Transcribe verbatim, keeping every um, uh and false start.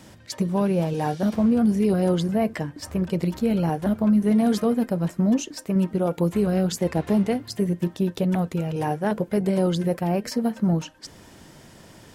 Στη Βόρεια Ελλάδα από μείον δύο έως δέκα, στην Κεντρική Ελλάδα από μηδέν έως δώδεκα βαθμούς, στην Ήπειρο από δύο έως δεκαπέντε, στη Δυτική και Νότια Ελλάδα από πέντε έως δεκαέξι βαθμούς.